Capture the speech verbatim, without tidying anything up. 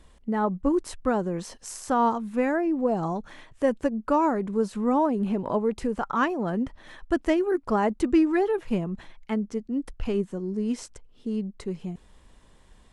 Now Boots Brothers saw very well that the guard was rowing him over to the island, but they were glad to be rid of him, and didn't pay the least heed to him.